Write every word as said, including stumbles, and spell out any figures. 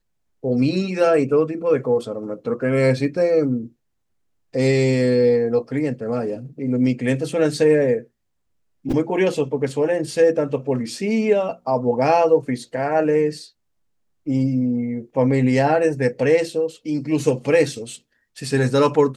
comida y todo tipo de cosas, lo que necesiten eh, los clientes, vaya. Y los- mis clientes suelen ser muy curiosos porque suelen ser tanto policía, abogados, fiscales y familiares de presos, incluso presos, si se les da la oportunidad